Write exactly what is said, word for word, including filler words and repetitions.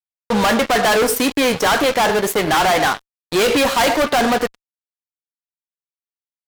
మండిపడ్డారు సిపిఐ జాతీయ కార్యదర్శి నారాయణ. ఏపీ హైకోర్టు అనుమతి